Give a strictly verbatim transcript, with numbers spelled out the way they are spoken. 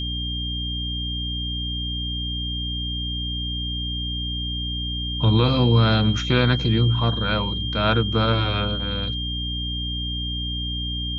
والله هو المشكلة هناك اليوم حر أوي، أنت عارف بقى.